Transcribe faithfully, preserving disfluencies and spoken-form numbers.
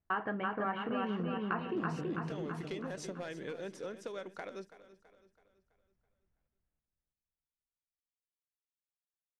Ah, também que eu acho lindo. Acho lindo. Então, eu fiquei nessa vibe. Eu- antes, antes eu era o cara das